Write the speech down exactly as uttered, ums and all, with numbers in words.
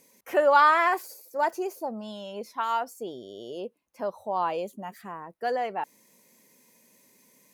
คือว่าว่าที่สามีชอบสี turquoise นะคะก็เลยแบบ